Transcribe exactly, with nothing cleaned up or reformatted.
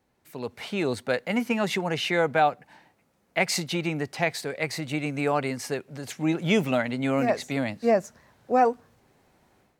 appeals, but anything else you want to share about exegeting the text or exegeting the audience that, that's real, you've learned in your own yes, experience? Yes. Well,